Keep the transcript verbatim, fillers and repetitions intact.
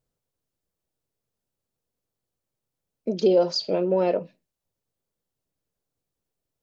Dios, me muero.